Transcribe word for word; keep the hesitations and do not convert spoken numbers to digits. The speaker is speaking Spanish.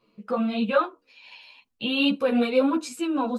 con ello. Y pues me dio muchísimo gusto